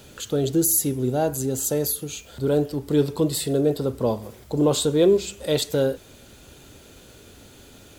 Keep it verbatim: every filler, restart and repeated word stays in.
questões de acessibilidades e acessos durante o período de condicionamento da prova. Como nós sabemos, esta